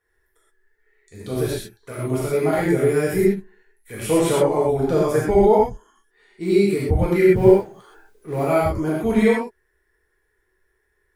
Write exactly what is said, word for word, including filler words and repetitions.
Entonces, tras muestra de imagen, debería decir que el Sol se ha ocultado hace poco y que en poco tiempo lo hará Mercurio